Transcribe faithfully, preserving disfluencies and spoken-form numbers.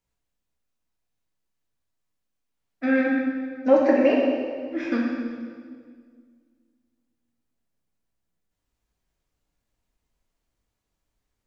امم نص جنيه.